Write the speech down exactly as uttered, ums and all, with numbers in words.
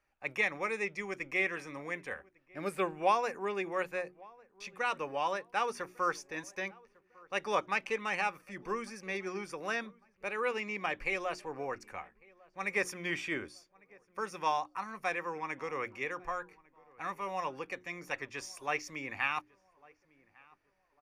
Again, what do they do with the gators in the winter? And was the wallet really worth it? She grabbed the wallet. That was her first instinct. Like, look, my kid might have a few bruises, maybe lose a limb, but I really need my Payless Rewards card. I want to get some new shoes. First of all, I don't know if I'd ever want to go to a gator park. I don't know if I want to look at things that could just slice me in half.